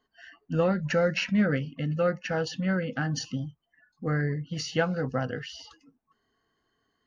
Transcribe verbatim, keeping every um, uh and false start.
Lord George Murray and Lord Charles Murray Annesley were his younger brothers.